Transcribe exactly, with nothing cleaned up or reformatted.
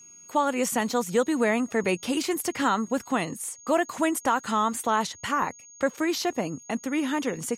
Quality essentials you'll be wearing for vacations to come with Quince. Go to quince.com slash pack for free shipping and three sixty-five